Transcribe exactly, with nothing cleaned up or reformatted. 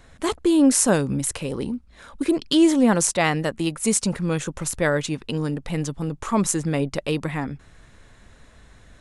That being so, Miss Cayley, we can easily understand that the existing commercial prosperity of England depends upon the promises made to Abraham.